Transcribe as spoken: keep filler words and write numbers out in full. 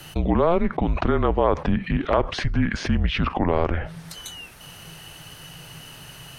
Angolare con tre navate e abside semicircolare.